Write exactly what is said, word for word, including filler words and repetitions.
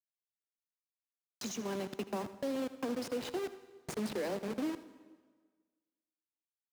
Did you want to kick off the conversation since you're elevating?